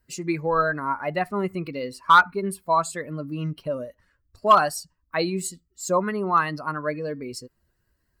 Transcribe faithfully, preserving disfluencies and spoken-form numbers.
should be horror or not. I definitely think it is. Hopkins, Foster, and Levine kill it. Plus, I use so many lines on a regular basis.